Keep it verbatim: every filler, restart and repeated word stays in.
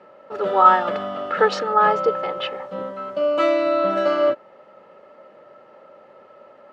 of the wild, personalized adventure.